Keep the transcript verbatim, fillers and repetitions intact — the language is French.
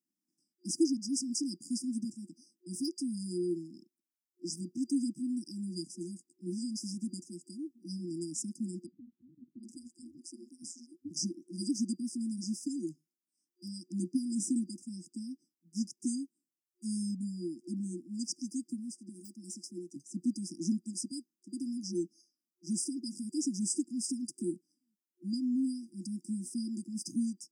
Est-ce que j'ai déjà senti la pression du patriarcat? En fait, euh, je vais plutôt répondre à l'envers. C'est-à-dire qu'on vit dans une société patriarcale. Là, on en est à cinq millions de patriarcat, donc c'est même pas un sujet. Je, on va dire que je dépense une énergie folle à ne pas laisser le patriarcat dicter et, me, et me, m'expliquer comment ce que devrait être ma sexualité. C'est plutôt ça. Je ne c'est pas, c'est pas tellement que je, je sens le patriarcat, c'est que je suis consciente que même moi, en tant que femme déconstruite,